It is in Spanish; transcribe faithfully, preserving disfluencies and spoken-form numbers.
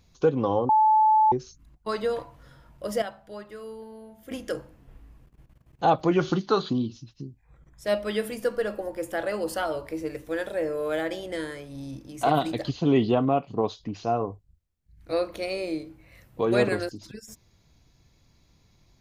Lobster no, es. Pollo, o sea, pollo frito. Ah, pollo frito, sí, sí, sí. O sea, pollo frito, pero como que está rebozado, que se le pone alrededor harina y, y se Ah, aquí frita. se le llama rostizado, Ok. pollo Bueno, rostizado. nosotros